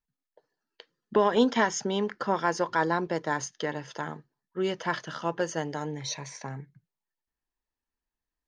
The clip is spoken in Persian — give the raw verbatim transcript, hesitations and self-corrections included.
با این تصمیم کاغذ و قلم به دست گرفتم. روی تخت خواب زندان نشستم.